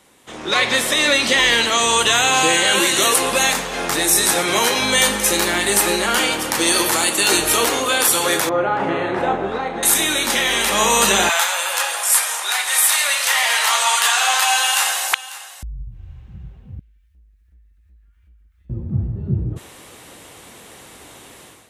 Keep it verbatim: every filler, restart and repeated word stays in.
Like the ceiling can't hold us. Then we go back. This is the moment. Tonight is the night. We'll fight till it's over. So we put our hands up. Like the ceiling can't hold us. Like the ceiling can't hold us.